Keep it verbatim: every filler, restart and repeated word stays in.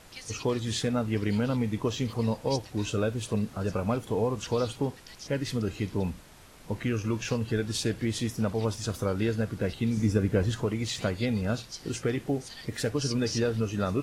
προσχώρηση σε ένα διευρυμένο αμυντικό σύμφωνο όκους, αλλά έθεσε στον αδιαπραγμάτευτο όρο της χώρας του για τη συμμετοχή του. Ο κ. Λούξον χαιρέτησε επίσης την απόφαση της Αυστραλίας να επιταχύνει τις διαδικασίες χορήγησης ηθαγένειας για τους περίπου εξακόσιες εβδομήντα χιλιάδες Νεοζηλανδούς